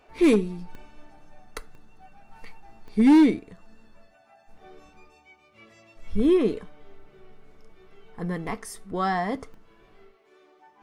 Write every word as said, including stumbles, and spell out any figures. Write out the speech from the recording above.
He. He. He. And the next word